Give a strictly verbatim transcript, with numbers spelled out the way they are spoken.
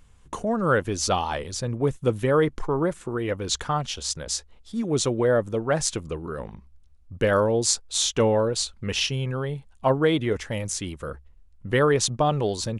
corner of his eyes and with the very periphery of his consciousness, he was aware of the rest of the room. Barrels, stores, machinery, a radio transceiver, various bundles and